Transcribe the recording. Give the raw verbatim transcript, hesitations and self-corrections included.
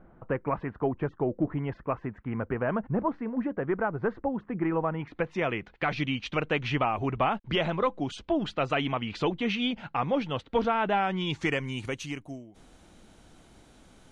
Máte klasickou českou kuchyni s klasickým pivem, nebo si můžete vybrat ze spousty grilovaných specialit. Každý čtvrtek živá hudba, během roku spousta zajímavých soutěží a možnost pořádání firemních večírků.